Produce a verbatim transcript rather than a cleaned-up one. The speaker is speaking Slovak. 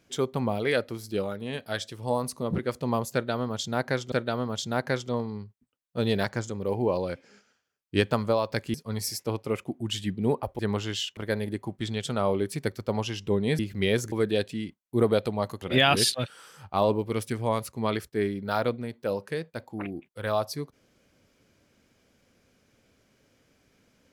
čo to mali a to vzdelanie a ešte v Holandsku, napríklad v tom Amsterdame máš na každom, máš na každom, no nie na každom rohu, ale je tam veľa takých, oni si z toho trošku učdibnú a potom môžeš, napríklad niekde kúpiš niečo na ulici, tak to tam môžeš doniesť ich miest, povedia ti, urobia tomu ako krát, vieš. Alebo proste v Holandsku mali v tej národnej telke takú reláciu,